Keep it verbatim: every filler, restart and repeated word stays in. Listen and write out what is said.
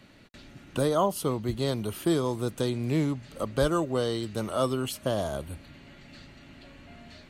They also began to feel that they knew a better way than others had.